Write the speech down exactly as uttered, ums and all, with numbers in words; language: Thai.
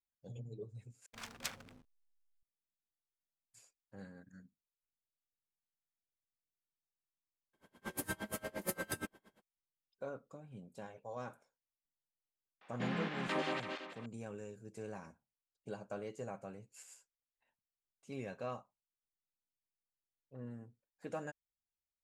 อันนี้ไม่รู้อ่าก็ก็เห็นใจเพราะว่าตอนนั้นก็มีแค่คนเดียวเลยคือเจอหลาดเจอหลาดตอเลสเจอหลาดตอเลสที่เหลือก็อืมคือตอนนั้น